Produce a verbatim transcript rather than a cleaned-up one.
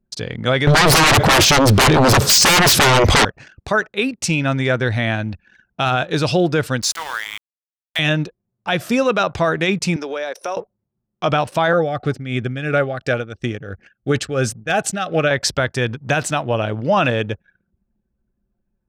Like, it was a lot of questions, but it was a satisfying part. Part eighteen, on the other hand, uh, is a whole different story. And I feel about part eighteen the way I felt about Fire Walk with Me the minute I walked out of the theater, which was, that's not what I expected. That's not what I wanted.